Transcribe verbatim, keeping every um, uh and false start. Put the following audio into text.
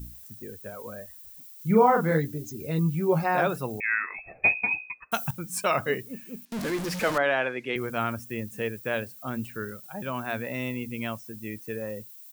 to do it that way. You are very busy, and you have... That was a... I'm sorry. Let me just come right out of the gate with honesty and say that that is untrue. I don't have anything else to do today